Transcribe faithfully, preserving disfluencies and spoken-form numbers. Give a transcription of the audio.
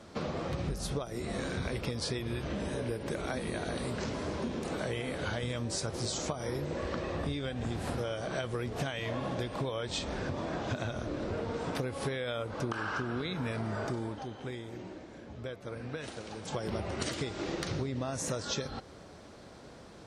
That's why I can say that, that I, I, I am satisfied, even if uh, every time the coach uh, prefer to, to win and to, to play better and better. That's why, but okay, we must accept.